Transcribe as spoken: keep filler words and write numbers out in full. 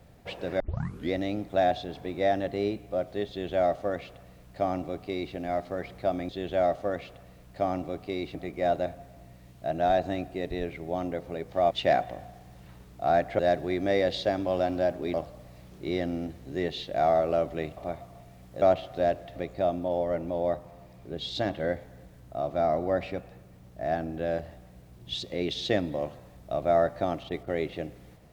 The very beginning, classes began at eight, but this is our first convocation, our first coming. This is our first convocation together, and I think it is wonderfully proper chapel. I trust that we may assemble and that we in this our lovely trust that become more and more the center of our worship and uh, a symbol of our consecration